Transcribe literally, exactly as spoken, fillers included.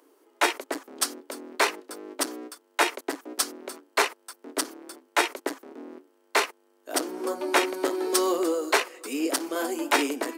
అమ్మమ్మమ్మమ్మో ఈ అమ్మాయికి